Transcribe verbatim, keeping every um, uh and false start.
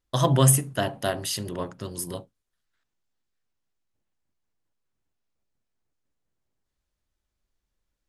Daha basit dertlermiş şimdi baktığımızda.